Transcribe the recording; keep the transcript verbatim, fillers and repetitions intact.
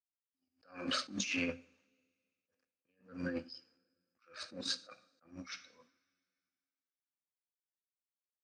В данном случае преданный ужаснулся, потому что